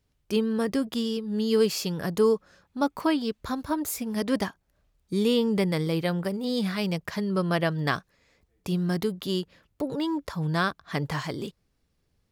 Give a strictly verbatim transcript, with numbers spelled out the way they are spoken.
Team ꯑꯗꯨꯒꯤ ꯃꯤꯑꯣꯏꯁꯤꯡ ꯑꯗꯨ ꯃꯈꯣꯏꯒꯤ ꯐꯝꯐꯝꯁꯤꯡ ꯑꯗꯨꯗ ꯂꯦꯡꯗꯅ ꯂꯩꯔꯝꯒꯅꯤ ꯍꯥꯏꯅ ꯈꯟꯕ ꯃꯔꯝꯅ ꯇꯤꯝ ꯑꯗꯨꯒꯤ ꯄꯨꯛꯅꯤꯡ ꯊꯧꯅꯥ ꯍꯟꯊꯍꯜꯂꯤ ꯫